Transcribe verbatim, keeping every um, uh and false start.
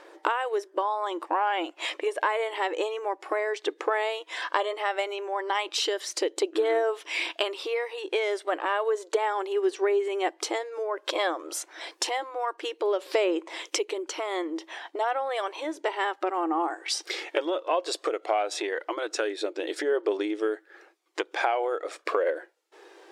I was bawling, crying, because I didn't have any more prayers to pray. I didn't have any more night shifts to, to give. And here he is, when I was down, he was raising up ten more Kims, ten more people of faith to contend, not only on his behalf, but on ours. And look, I'll just put a pause here. I'm going to tell you something. If you're a believer, the power of prayer